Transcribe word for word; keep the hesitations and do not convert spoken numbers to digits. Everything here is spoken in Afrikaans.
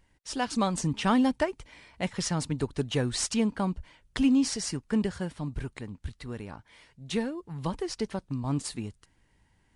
Slegs mans in China tyd. Ek gesels met dokter Joe Steenkamp, kliniese sielkundige van Brooklyn, Pretoria. Joe, wat is dit wat mans weet?